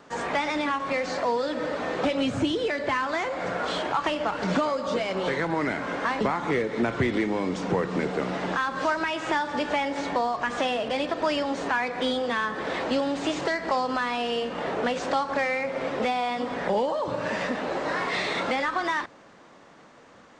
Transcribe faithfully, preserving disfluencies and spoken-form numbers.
Ten and a half years old. Can we see your talent? Okay po. Go, Jenny. Teka muna. Ay. Bakit napili mo ang sport nito? Uh, for my self-defense po, kasi ganito po yung starting na uh, yung sister ko may, may stalker, then... Oh! Then ako na...